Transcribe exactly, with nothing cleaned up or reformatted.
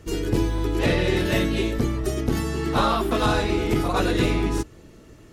Eleni, Afelai, Afelai.